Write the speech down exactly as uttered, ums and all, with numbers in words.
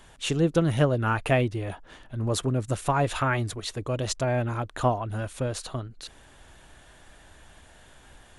She lived on a hill in Arcadia, and was one of the five hinds which the goddess Diana had caught on her first hunt.